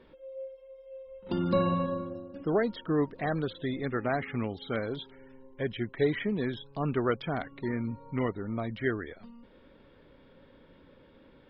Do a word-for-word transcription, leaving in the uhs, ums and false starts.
The rights group Amnesty International says education is under attack in northern Nigeria.